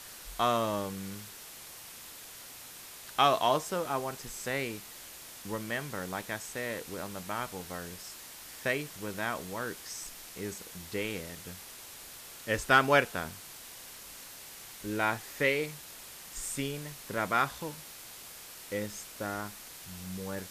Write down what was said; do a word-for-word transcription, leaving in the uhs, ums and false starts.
Um. Oh, also, I want to say, remember, like I said on the Bible verse, faith without works is dead. Está muerta. La fe sin trabajo está muerta.